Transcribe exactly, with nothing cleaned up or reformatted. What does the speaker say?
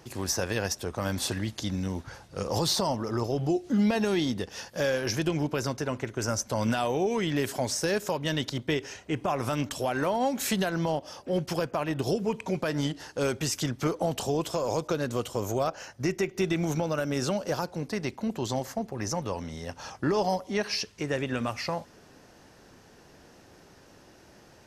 Vous le savez, reste quand même celui qui nous euh, ressemble, le robot humanoïde. Euh, je vais donc vous présenter dans quelques instants Nao. Il est français, fort bien équipé et parle vingt-trois langues. Finalement, on pourrait parler de robot de compagnie, euh, puisqu'il peut, entre autres, reconnaître votre voix, détecter des mouvements dans la maison et raconter des contes aux enfants pour les endormir. Laurent Hirsch et David Lemarchand.